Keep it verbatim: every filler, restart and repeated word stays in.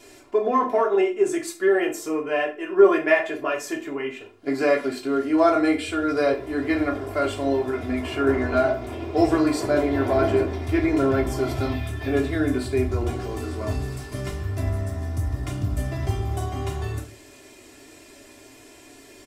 But more importantly is experience, so that it really matches my situation. Exactly, Stuart. You want to make sure that you're getting a professional over to make sure you're not overly spending your budget, getting the right system, and adhering to state building codes as well.